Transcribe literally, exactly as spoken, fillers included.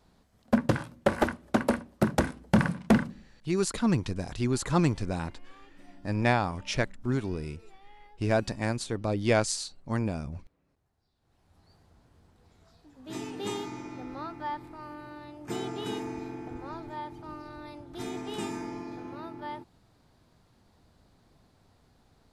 He was coming to that, he was coming to that, and now, checked brutally, he had to answer by yes or no. Beep beep, the mobile phone, beep beep, the mobile phone, beep beep, the mobile